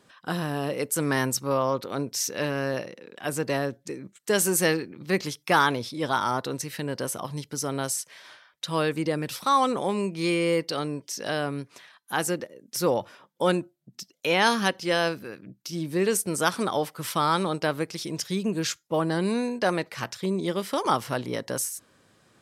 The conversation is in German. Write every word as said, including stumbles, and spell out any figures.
Uh, It's a Man's World und äh, also der, das ist ja wirklich gar nicht ihre Art und sie findet das auch nicht besonders toll, wie der mit Frauen umgeht und ähm, also so und er hat ja die wildesten Sachen aufgefahren und da wirklich Intrigen gesponnen, damit Katrin ihre Firma verliert. Das